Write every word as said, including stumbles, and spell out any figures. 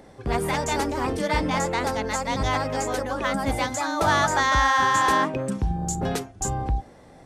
Rasakan kehancuran datang karena tagar kebodohan sedang mewabah.